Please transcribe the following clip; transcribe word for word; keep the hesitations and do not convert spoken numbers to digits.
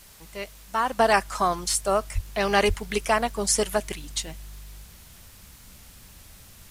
Barbara Comstock è una repubblicana conservatrice.